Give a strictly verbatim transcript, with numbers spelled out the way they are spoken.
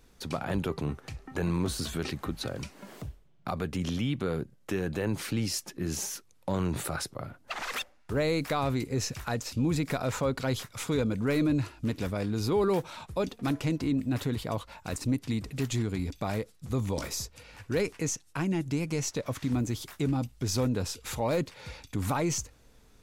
zu beeindrucken, dann muss es wirklich gut sein. Aber die Liebe, der dann fließt, ist unfassbar. Ray Garvey ist als Musiker erfolgreich, früher mit Raymond, mittlerweile solo, und man kennt ihn natürlich auch als Mitglied der Jury bei The Voice. Ray ist einer der Gäste, auf die man sich immer besonders freut. Du weißt,